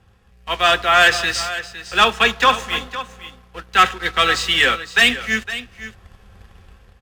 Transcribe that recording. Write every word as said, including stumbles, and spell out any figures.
Our diocese allow fight off und tatu ecclesia. Thank you. Thank you.